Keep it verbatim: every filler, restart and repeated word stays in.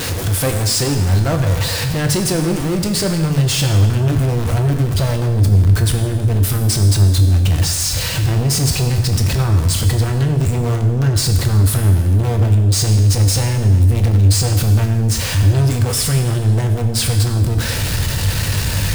perfect the scene. I love it. Now, Tito, we, we do something on this show, and I hope you'll, I hope you'll play along with me, because we're really having fun sometimes with our guests. And this is connected to cars, because I know that you are a massive car fan. I know about your Mercedes S M and V W Surfer vans. I know that you've got three nine elevens, for example.